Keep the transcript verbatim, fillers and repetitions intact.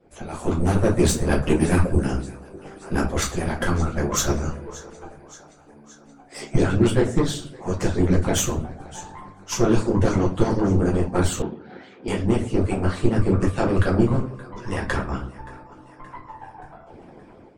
A la jornada desde la primera cuna a la postrera cama rebosada. Y las más veces, oh terrible caso, suele juntarlo todo en un breve paso, y el necio que imagina que empezaba el camino le acaba.